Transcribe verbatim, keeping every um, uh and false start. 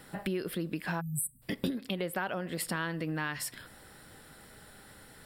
beautifully, because it is that understanding that